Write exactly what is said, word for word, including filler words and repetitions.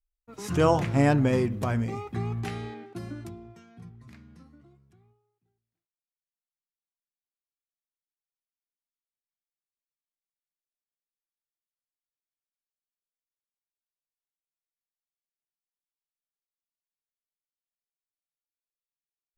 Still handmade by me.